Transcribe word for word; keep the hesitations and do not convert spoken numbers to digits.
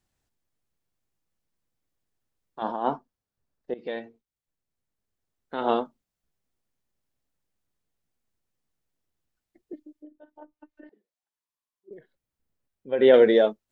हाँ हाँ। ठीक है। हाँ हाँ। बढ़िया बढ़िया।